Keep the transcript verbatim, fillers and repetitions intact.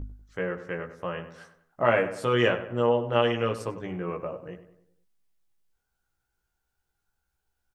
Fair, fair, fine. All right, so yeah, no, now you know something new about me.